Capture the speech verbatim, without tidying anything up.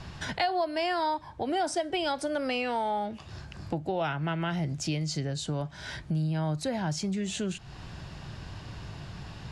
哎，我没有，我没有生病哦，真的没有。不过啊，妈妈很坚持的说，你哦最好先去宿舍。